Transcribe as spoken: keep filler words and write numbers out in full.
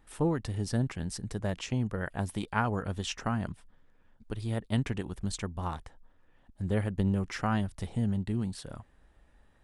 forward to his entrance into that chamber as the hour of his triumph, but he had entered it with Mister Bott, and there had been no triumph to him in doing so.